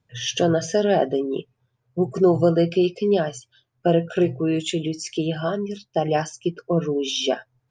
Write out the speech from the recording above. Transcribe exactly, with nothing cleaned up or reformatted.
— Що на середині? — гукнув Великий князь, перекрикуючи людський гамір та ляскіт оружжя.